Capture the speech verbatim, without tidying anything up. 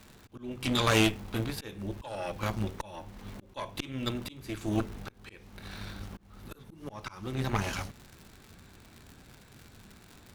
คุณลุงกินอะไรเป็นพิเศษหมูกรอบครับหมูกรอบหมูกรอบจิ้มน้ำจิ้มซีฟู้ดเผ็ดๆคุณหมอถามเรื่องนี้ทำไมครับ